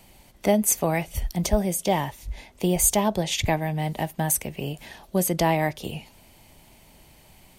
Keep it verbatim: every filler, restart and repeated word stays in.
Thenceforth, until his death, the established government of Muscovy was a diarchy.